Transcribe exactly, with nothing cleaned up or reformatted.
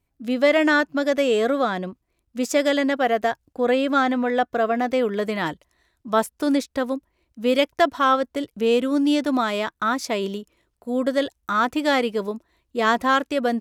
വിവരണാത്മകതയേറുവാനും വിശകലനപരത കുറയുവാനുമുള്ള പ്രവണതയുള്ളതിനാൽ വസ്തുനിഷ്ഠവും വിരക്തഭാവത്തിൽ വേരൂന്നിയതുമായ ആ ശൈലി കൂടുതൽ ആധികാരികവും യാഥാർത്ഥ്യബന്ധിതവുമായിത്തീരുന്നു.